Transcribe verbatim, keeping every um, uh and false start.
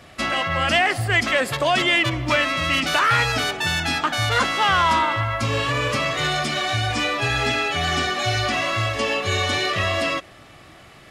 Parece que estoy en Huentitán.